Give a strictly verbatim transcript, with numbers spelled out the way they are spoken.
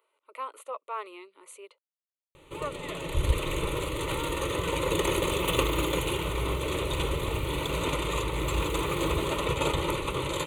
I can't stop banning, I said.